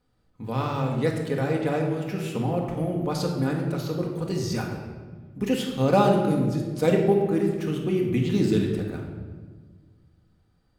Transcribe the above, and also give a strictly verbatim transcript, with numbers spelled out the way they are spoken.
واہ! یتھ کرایہ جایہ منٛز چھ سمارٹ ہوم وصف میانہ تصور کھوتہٕ زیادٕ۔ بہٕ چھس حیران کُن ز ژَرِ پوٚپ کٔرتھ چھس بہٕ یہ بجلی زٲلِتھ ہیکان۔